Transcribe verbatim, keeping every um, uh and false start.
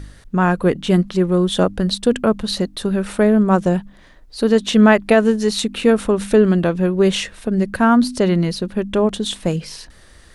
Margaret gently rose up and stood opposite to her frail mother, so that she might gather the secure fulfillment of her wish from the calm steadiness of her daughter's face.